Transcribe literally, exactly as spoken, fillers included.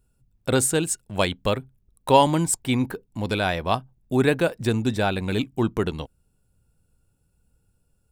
Russell's wiper, common skink മുതലായവ ഉരഗജന്തുജാലങ്ങളിൽ ഉൾപ്പെടുന്നു.